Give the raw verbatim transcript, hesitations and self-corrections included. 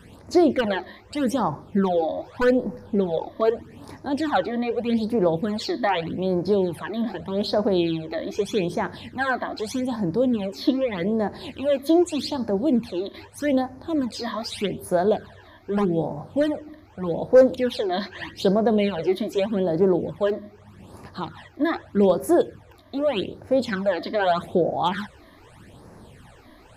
这个呢就叫裸婚，裸婚。那正好就是那部电视剧《裸婚时代》里面就反映了很多社会的一些现象，那导致现在很多年轻人呢，因为经济上的问题，所以呢，他们只好选择了裸婚。裸婚就是呢，什么都没有就去结婚了，就裸婚。好，那裸字因为非常的这个火啊。